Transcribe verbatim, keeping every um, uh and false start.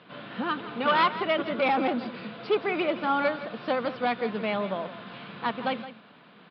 No accidents or damage. Two previous owners, service records available. Uh, if you'd like to